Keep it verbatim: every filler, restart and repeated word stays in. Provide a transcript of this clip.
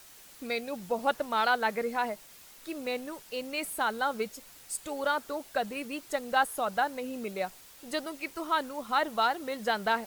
ਮੈਨੂੰ ਬਹੁਤ ਮਾੜਾ ਲੱਗ ਰਿਹਾ ਹੈ ਕੀ ਮੈਨੂੰ ਇੰਨੇ ਸਾਲਾਂ ਵਿੱਚ ਸਟੋਰਾਂ ਤੋਂ ਕਦੇ ਵੀ ਚੰਗਾ ਸੌਦਾ ਨਹੀਂ ਮਿਲਿਆ ਜਦੋਂ ਕੀ ਤੁਹਾਨੂੰ ਹਰ ਵਾਰ ਮਿਲ ਜਾਂਦਾ ਹੈ।